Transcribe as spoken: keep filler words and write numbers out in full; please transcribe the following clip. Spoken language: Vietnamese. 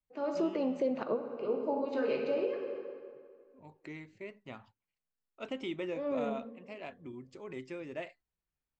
Thôi shooting xem thử kiểu khu vui chơi giải trí á. Ok phết nhỉ. Ơ thế thì bây giờ ờ, Ừ, em thấy là đủ chỗ để chơi rồi đấy.